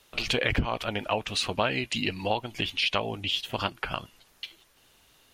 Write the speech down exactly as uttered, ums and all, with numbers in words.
Radelte Eckhart an den Autos vorbei, die im morgendlichen Stau nicht vorankamen.